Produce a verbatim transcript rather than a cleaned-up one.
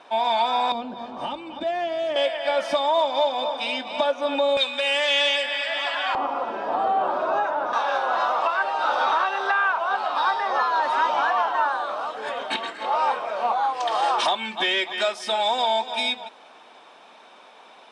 हम बेकसों की बज़्म में हम बेकसों की